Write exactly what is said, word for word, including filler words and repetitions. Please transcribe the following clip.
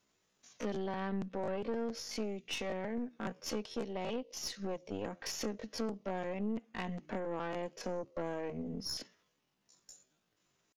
The lambdoidal suture articulates with the occipital bone and parietal bones.